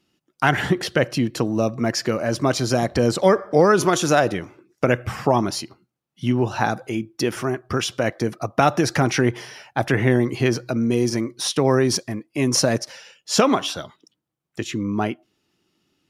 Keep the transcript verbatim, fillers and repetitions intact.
I don't expect you to love Mexico as much as Zach does, or or as much as I do. But I promise you, you will have a different perspective about this country after hearing his amazing stories and insights. So much so that you might